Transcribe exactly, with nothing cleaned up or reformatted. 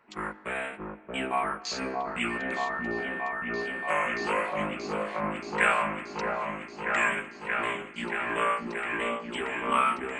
You are so beautiful. I love you. Down, down, down. You love me. You love me.